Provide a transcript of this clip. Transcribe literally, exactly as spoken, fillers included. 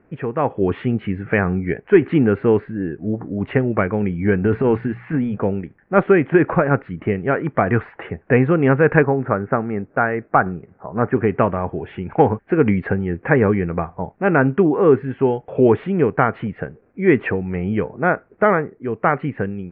地球到火星其实非常远，最近的时候是五千五百公里，远的时候是四亿公里。那所以最快要几天？要一百六十天，等于说你要在太空船上面待半年，好，那就可以到达火星。哦，这个旅程也太遥远了吧？哦，那难度二是说，火星有大气层，月球没有。那当然有大气层，你